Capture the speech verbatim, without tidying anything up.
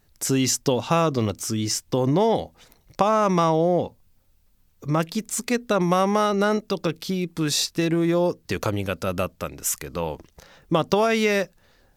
ツイスト、ハードなツイストのパーマを巻きつけたままなんとかキープしてるよっていう髪型だったんですけど、まあとはいえ